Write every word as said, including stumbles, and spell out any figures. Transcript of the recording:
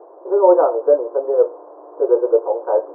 这个我想你跟你身边的这个这个同才比